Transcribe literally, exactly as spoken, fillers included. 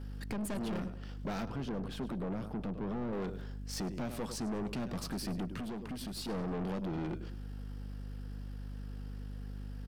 comme ça, tu ouais. vois. Bah après, j'ai l'impression que dans l'art contemporain, euh, c'est pas forcément le cas parce que c'est de plus en plus aussi un endroit de